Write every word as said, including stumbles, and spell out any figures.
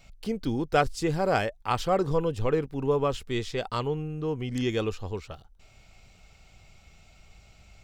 কিন্তু তার চেহারায় আষাঢ়ঘন ঝড়ের পূর্বাভাস পেয়ে সে আনন্দ মিলিয়ে গেল সহসা